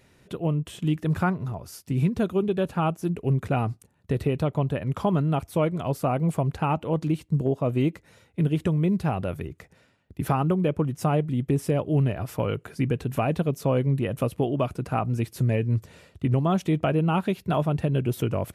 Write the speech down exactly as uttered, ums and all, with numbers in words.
und liegt im Krankenhaus. Die Hintergründe der Tat sind unklar. Der Täter konnte entkommen nach Zeugenaussagen vom Tatort Lichtenbrucher Weg in Richtung Mintarder Weg. Die Fahndung der Polizei blieb bisher ohne Erfolg. Sie bittet weitere Zeugen, die etwas beobachtet haben, sich zu melden. Die Nummer steht bei den Nachrichten auf Antenne Düsseldorf.